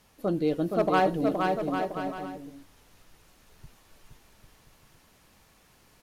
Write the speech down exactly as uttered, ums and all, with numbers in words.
von deren Verbreitung.